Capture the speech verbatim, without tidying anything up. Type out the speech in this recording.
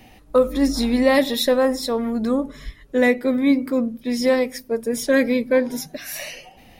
En plus du village de Chavannes-sur-Moudon, la commune compte plusieurs exploitations agricoles dispersées.